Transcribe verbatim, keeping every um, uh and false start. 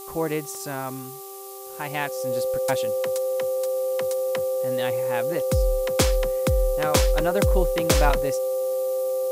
recorded some hi-hats and just percussion. And I have this. Now, another cool thing about this